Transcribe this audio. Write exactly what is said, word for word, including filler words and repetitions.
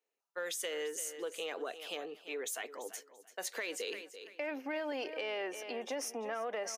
versus looking at what can be recycled. That's crazy. It really is. You just notice